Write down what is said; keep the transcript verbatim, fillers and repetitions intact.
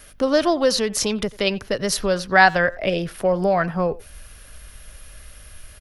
The little wizard seemed to think that this was rather a forlorn hope.